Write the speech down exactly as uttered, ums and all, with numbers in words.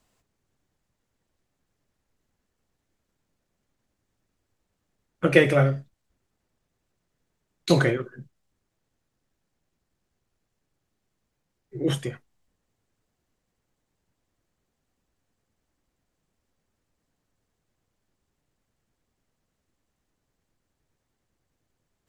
Ok, claro. Ok, ok. Hostia.